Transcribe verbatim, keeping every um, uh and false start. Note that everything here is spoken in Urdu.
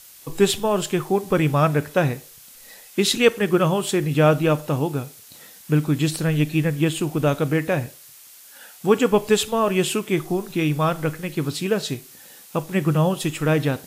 بپتسمہ اور اس کے خون پر ایمان رکھتا ہے، اس لیے اپنے گناہوں سے نجات یافتہ ہوگا، بالکل جس طرح یقیناً یسوع خدا کا بیٹا ہے۔ وہ جو بپتسمہ اور یسوع کے خون کے ایمان رکھنے کے وسیلہ سے اپنے گناہوں سے چھڑائے جاتے